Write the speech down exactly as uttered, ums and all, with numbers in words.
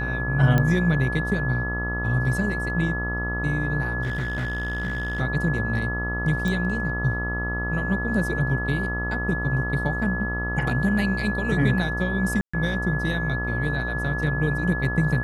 À, riêng mà để cái chuyện mà ờ, mình xác định sẽ đi đi làm để thực tập vào cái thời điểm này, nhiều khi em nghĩ là ừ, nó nó cũng thật sự là một cái áp lực và một cái khó khăn. Bản thân anh anh có lời khuyên nào cho sinh viên trường chị em mà kiểu như là làm sao chị em luôn giữ được cái tinh thần